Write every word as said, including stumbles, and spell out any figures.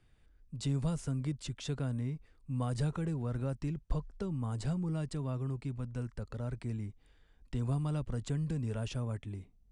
जेव्हा संगीत शिक्षकाने माझ्याकडे वर्गातील फक्त माझ्या मुलाच्या वागणुकीबद्दल तक्रार केली तेव्हा मला प्रचंड निराशा वाटली.